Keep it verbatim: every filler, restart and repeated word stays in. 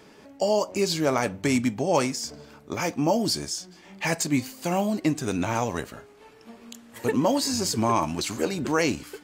All Israelite baby boys, like Moses, had to be thrown into the Nile River. But Moses' mom was really brave.